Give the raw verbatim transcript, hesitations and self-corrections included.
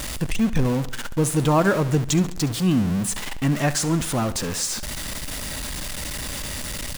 The pupil was the daughter of the Duc de Guines, an excellent flautist.